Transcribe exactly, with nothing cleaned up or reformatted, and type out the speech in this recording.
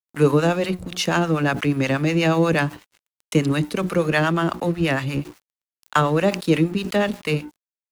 Luego de haber escuchado la primera media hora de nuestro programa o viaje, ahora quiero invitarte